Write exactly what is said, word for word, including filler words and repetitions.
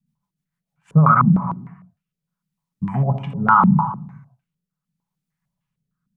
Förord. Vårt land.